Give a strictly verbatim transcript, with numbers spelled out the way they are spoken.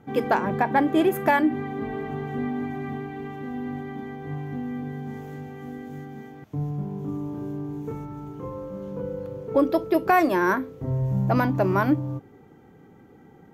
Kita angkat dan tiriskan. Untuk cukanya, teman-teman,